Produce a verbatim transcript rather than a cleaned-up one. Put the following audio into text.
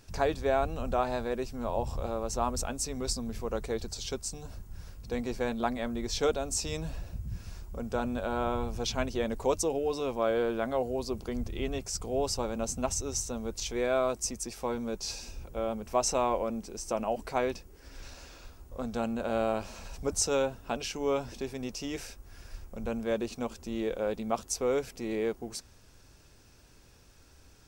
kalt werden und daher werde ich mir auch äh, was Warmes anziehen müssen, um mich vor der Kälte zu schützen. Ich denke, ich werde ein langärmeliges Shirt anziehen und dann äh, wahrscheinlich eher eine kurze Hose, weil lange Hose bringt eh nichts groß, weil wenn das nass ist, dann wird es schwer, zieht sich voll mit, äh, mit Wasser und ist dann auch kalt. Und dann äh, Mütze, Handschuhe definitiv. Und dann werde ich noch die, äh, die Macht zwölf, die Brooks